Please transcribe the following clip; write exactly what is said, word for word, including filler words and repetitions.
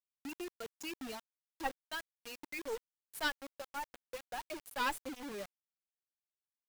ਮੇਰੇ ਬੱਚੇ ਦੀਆਂ ਹਰਕਤਾਂ ਨੂੰ ਦੇਖਦੇ ਹੋਏ ਸਾਨੂੰ ਸਮਾਂ ਲੰਘਣ ਦਾ ਅਹਿਸਾਸ ਨਹੀਂ ਹੋਇਆ।